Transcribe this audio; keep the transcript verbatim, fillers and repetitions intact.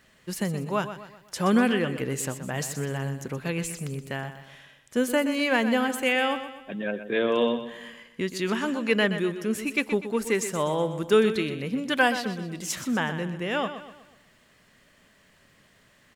조사님과 전화를 연결해서 말씀을 나누도록 하겠습니다. 전사님 안녕하세요. 안녕하세요. 요즘 한국이나 미국 등 세계 곳곳에서 무더위로 인해 힘들어하시는 분들이 참 많은데요.